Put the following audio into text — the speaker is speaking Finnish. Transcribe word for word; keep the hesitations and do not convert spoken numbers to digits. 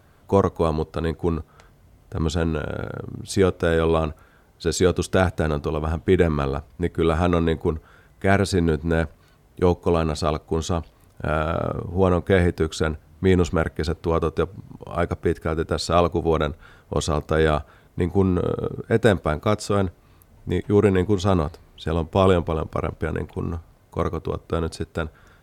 korkoa, mutta niin kuin tämmöisen äh, sijoittajan, jolla on se sijoitustähtäin on tuolla vähän pidemmällä, niin kyllä hän on niin kuin kärsinyt ne joukkolainasalkkunsa äh, huonon kehityksen, miinusmerkkiset tuotot jo aika pitkälti tässä alkuvuoden osalta ja niin kuin eteenpäin katsoen, niin juuri niin kuin sanot, siellä on paljon paljon parempia niin kuin korkotuottoja nyt sitten